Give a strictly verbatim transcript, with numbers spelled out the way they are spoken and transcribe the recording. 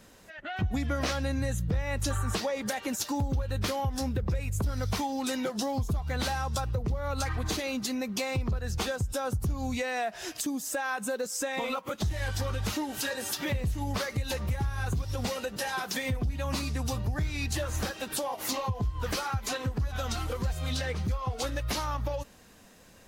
We've been running this band since way back in school, where the dorm room debates turn to cool in the rules, talking loud about the world like we're changing the game, but it's just us two, yeah, two sides of the same. Pull up a chair for the truth, let it spin. Two regular guys with the world to dive in. We don't need to agree, just let the talk flow. The vibes and the rhythm, the rest we let go. When the convo